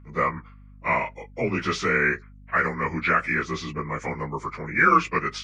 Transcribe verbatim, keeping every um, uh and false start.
them, uh, only to say, I don't know who Jackie is, this has been my phone number for twenty years, but it's